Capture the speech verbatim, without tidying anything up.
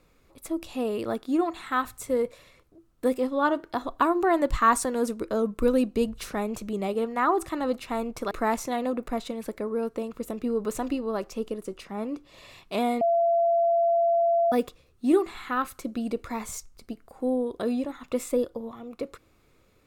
It's okay. Like, you don't have to, like, if a lot of, I remember in the past when it was a really big trend to be negative. Now it's kind of a trend to, like, depress, and I know depression is, like, a real thing for some people, but some people, like, take it as a trend, and, like, you don't have to be depressed to be cool, or you don't have to say, oh, I'm depressed.